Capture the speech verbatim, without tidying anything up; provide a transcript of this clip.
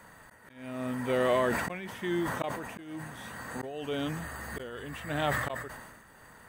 And there are twenty-two copper tubes rolled in. They're inch and a half copper